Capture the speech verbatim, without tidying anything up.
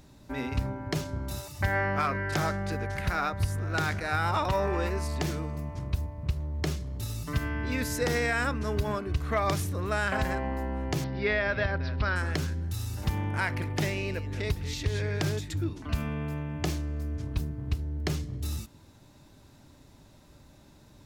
Me, I'll talk to the cops like I always do. You say I'm the one who crossed the line. Yeah, that's fine. I can paint a picture too.